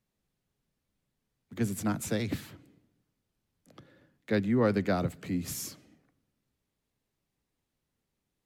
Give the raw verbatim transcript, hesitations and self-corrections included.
because it's not safe. God, you are the God of peace.